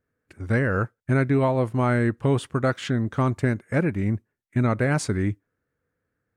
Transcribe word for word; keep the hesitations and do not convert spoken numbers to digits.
there, and I do all of my post-production content editing in Audacity.